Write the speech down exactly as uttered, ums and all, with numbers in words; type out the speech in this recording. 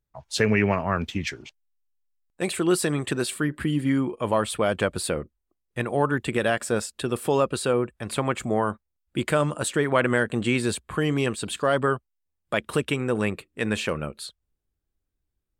Same way you want to arm teachers. Thanks for listening to this free preview of our Swag episode. In order to get access to the full episode and so much more, become a Straight White American Jesus premium subscriber by clicking the link in the show notes.